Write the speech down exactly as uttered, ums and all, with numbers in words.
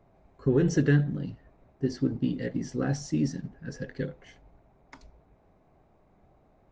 Coincidentally, this would be Eddie's last season as head coach.